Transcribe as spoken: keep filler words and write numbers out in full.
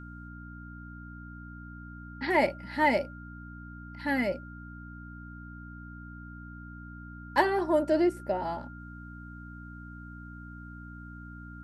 はい、はい、はい。ああ、本当ですか？